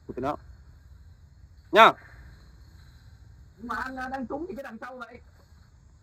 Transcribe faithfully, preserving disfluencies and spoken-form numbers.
Nó nha. Nhưng mà anh đang trúng thì cái đằng sau vậy.